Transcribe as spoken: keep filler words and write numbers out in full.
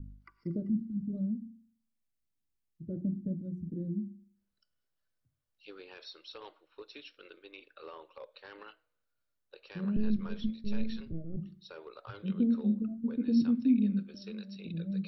Você está quanto tempo lá? Você está quanto tempo nessa empresa? Here we have some sample footage from the mini alarm clock camera. The camera has motion detection, so will only record when there's something in the vicinity of the